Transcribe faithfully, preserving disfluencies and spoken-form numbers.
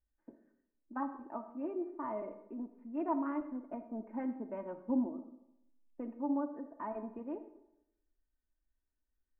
Was ich auf jeden Fall in zu jeder Mahlzeit essen könnte, wäre Hummus. Ich finde, Hummus ist ein Gericht,